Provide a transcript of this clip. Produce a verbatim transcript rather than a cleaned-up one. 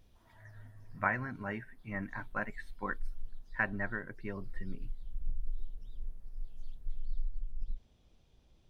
Violent life and athletic sports had never appealed to me.